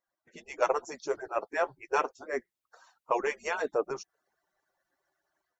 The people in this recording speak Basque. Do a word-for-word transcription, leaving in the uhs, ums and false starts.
Eraikinik garrantzitsuenen artean Bidartzain jauregia eta deus.